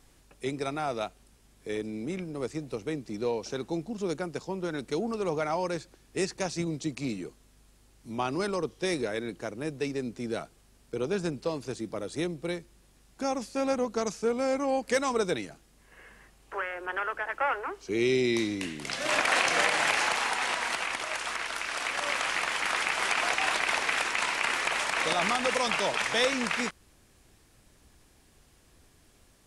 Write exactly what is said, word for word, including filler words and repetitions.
En Granada, en mil novecientos veintidós, el concurso de Cantejondo en el que uno de los ganadores es casi un chiquillo, Manuel Ortega, en el carnet de identidad. Pero desde entonces y para siempre, carcelero, carcelero, ¿qué nombre tenía? Pues Manolo Caracol, ¿no? Sí. Te las mando pronto. veinte